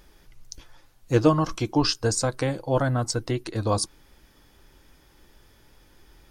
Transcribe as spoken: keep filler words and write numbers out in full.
Edonork ikus dezake horren atzetik edo azpitik.